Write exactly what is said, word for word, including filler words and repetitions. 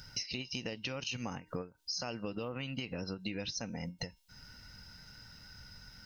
scritti da George Michael, salvo dove indicato diversamente.